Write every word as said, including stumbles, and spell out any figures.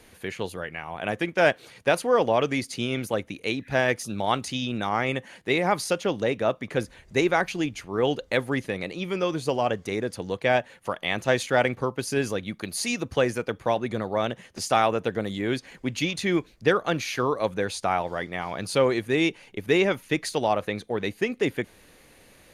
officials right now. And I think that that's where a lot of these teams like the Apex, Monty, Nine, they have such a leg up because they've actually drilled everything. And even though there's a lot of data to look at for anti-stratting purposes, like you can see the plays that they're probably going to run, the style that they're going to use. With G two, they're unsure of their style right now. And so if they if they have fixed a lot of things, or they think they fixed